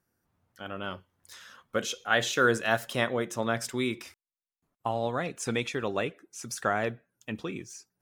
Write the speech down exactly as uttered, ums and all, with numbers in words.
I don't know. But I sure as F can't wait till next week. All right. So make sure to like, subscribe, and please